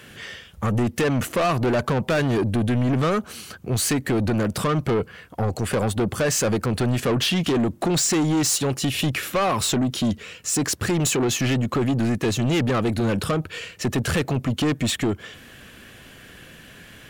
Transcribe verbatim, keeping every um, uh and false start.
Un des thèmes phares de la campagne de deux mille vingt, on sait que Donald Trump, en conférence de presse avec Anthony Fauci, qui est le conseiller scientifique phare, celui qui s'exprime sur le sujet du Covid aux États-Unis, et bien avec Donald Trump, c'était très compliqué puisque